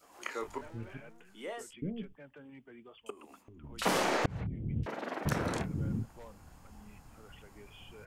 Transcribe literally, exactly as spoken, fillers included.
Yes. Csökkenteni, pedig azt mondtuk, hogy van annyi felesleges